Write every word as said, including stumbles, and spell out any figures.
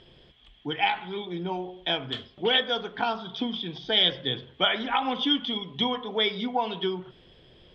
with absolutely no evidence. Where does the Constitution says this? But I want you to do it the way you want to do.